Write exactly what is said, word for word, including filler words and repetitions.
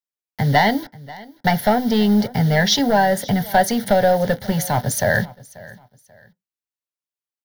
And then, my phone dinged, and there she was in a fuzzy photo with a police officer.